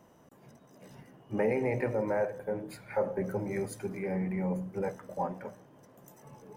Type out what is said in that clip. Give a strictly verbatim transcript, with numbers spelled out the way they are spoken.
Many Native Americans have become used to the idea of blood quantum.